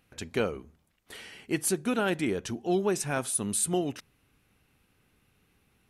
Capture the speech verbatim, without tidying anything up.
to go. It's a good idea to always have some small